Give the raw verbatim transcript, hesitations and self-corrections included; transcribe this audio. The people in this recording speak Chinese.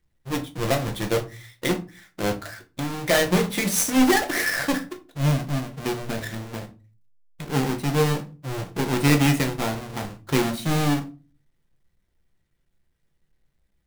会我让我觉得，哎，我应该会去试一下。嗯嗯，明白明白。我我觉得，呃，我我觉得你的想法很好，可以去